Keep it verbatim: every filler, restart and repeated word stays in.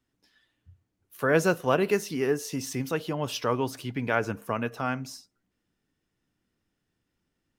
For as athletic as he is, he seems like he almost struggles keeping guys in front at times.